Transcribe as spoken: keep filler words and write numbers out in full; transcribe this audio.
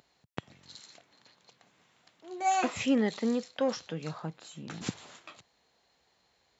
афина это не то что я хотел